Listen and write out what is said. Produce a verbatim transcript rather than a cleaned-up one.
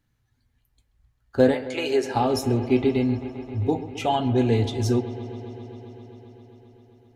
Currently his house located in Bukchon village is occupied by Muslims.